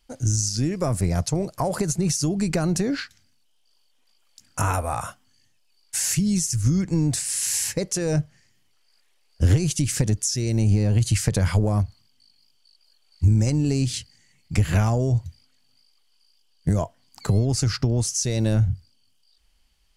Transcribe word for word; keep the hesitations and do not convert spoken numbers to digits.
Silberwertung. Auch jetzt nicht so gigantisch. Aber fies, wütend, fette, richtig fette Zähne hier, richtig fette Hauer. Männlich, grau. Ja, große Stoßzähne.